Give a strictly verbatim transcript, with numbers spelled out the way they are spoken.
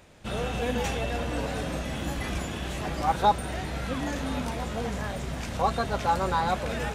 WhatsApp. Có cái tờ nó này